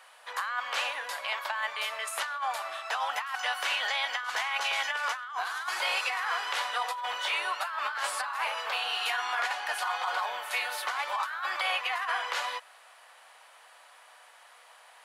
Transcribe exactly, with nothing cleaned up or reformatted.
I'm new and finding the song. Don't have the feeling I'm hanging around. I'm digging, don't want you by my side. Me and my records all alone feels right. Well, I'm digging.